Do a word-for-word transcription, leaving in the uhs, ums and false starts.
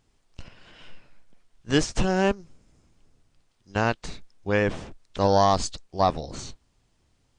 This time, not with the lost levels.